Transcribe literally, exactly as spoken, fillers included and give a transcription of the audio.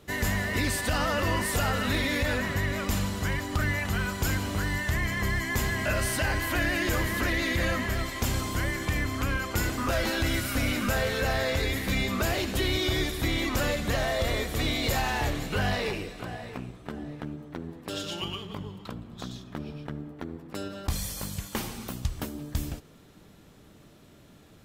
He startles alleen. Een zak voor jou vreemd. My liefie, my lyfie, my diefie, my duifie, ek bly.